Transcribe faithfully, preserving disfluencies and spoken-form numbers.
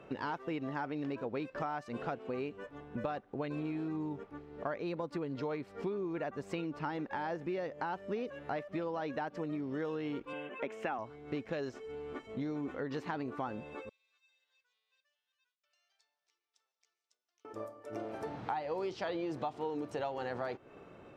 an athlete and having to make a weight class and cut weight, but when you are able to enjoy food at the same time as be an athlete, I feel like that's when you really excel, because you are just having fun. I always try to use buffalo mozzarella whenever I